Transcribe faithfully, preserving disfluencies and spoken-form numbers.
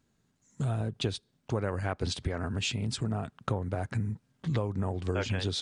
uh, just whatever happens to be on our machines. We're not going back and loading old versions okay.